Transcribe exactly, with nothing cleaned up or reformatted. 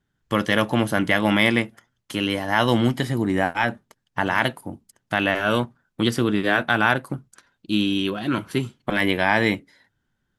Porteros como Santiago Mele, que le ha dado mucha seguridad al arco. O sea, le ha dado mucha seguridad al arco. Y bueno, sí, con la llegada de,